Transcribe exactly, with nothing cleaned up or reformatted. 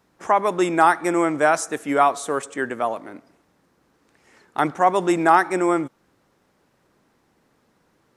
probably not going to invest if you outsourced your development. I'm probably not going to invest